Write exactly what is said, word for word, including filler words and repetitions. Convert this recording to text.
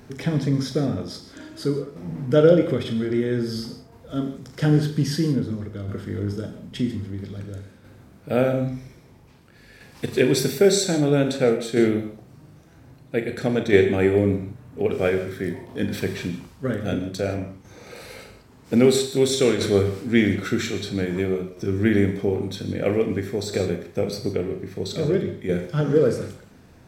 Counting stars. So that early question really is, um, can this be seen as an autobiography, or is that cheating to read it like that? Um, it, it was the first time I learned how to like accommodate my own autobiography into fiction. Right. And um, and those those stories were really crucial to me. They were they were really important to me. I wrote them before Skellig. That was the book I wrote before Skellig. Oh, really? Yeah. I hadn't realised that.